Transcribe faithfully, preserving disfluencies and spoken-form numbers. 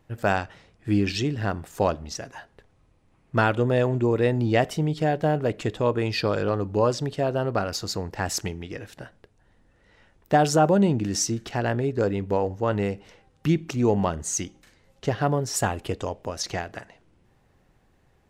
و ویرژیل هم فال می زدند. مردم اون دوره نیتی می کردند و کتاب این شاعران رو باز می کردند و بر اساس اون تصمیم می گرفتند. در زبان انگلیسی کلمه‌ای داریم با عنوان بیبلیومانسی که همان سرکتاب باز کردنه.